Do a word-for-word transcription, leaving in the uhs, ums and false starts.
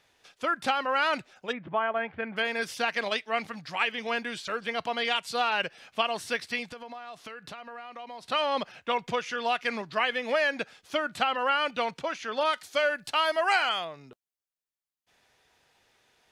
Third time around, leads by a length. In Vain is second. Late run from Driving Wind, who's surging up on the outside. Final sixteenth of a mile. Third time around, almost home. Don't Push Your Luck and Driving Wind. Third time around, Don't Push Your Luck. Third time around.